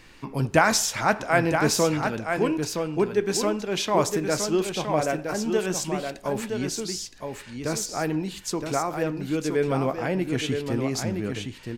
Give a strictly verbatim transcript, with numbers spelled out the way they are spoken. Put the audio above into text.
Und das hat einen das besonderen hat einen Grund besonderen und eine besondere Chance, denn das wirft nochmal ein anderes Licht auf Jesus, das einem nicht so klar werden würde, wenn man nur eine Geschichte lesen würde.